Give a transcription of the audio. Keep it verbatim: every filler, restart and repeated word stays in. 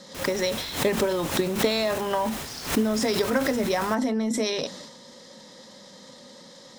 que sé, el Producto Interno. No sé, yo creo que sería más en ese